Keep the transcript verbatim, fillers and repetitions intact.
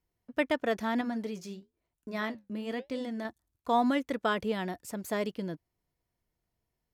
പ്രിയപ്പെട്ട പ്രധാനമന്ത്രി ജി, ഞാൻ മീററ്റിൽ നിന്ന് കോമൾ ത്രിപാഠിയാണ് സംസാരിക്കുന്നത്.